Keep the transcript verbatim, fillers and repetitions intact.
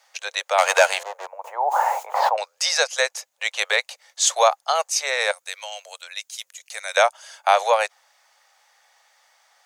de départ et d'arrivée des mondiaux. Ils sont dix athlètes du Québec, soit un tiers des membres de l'équipe du Canada à avoir été